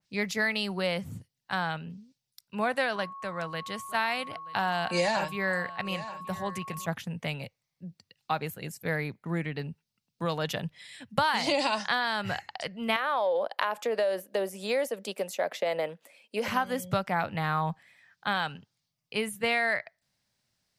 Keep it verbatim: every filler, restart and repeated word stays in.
your journey with um, more the like the religious side uh, yeah. of your. I mean, yeah. the whole deconstruction thing it obviously is very rooted in religion, but yeah. um, now after those those years of deconstruction, and you have mm. this book out now, um, is there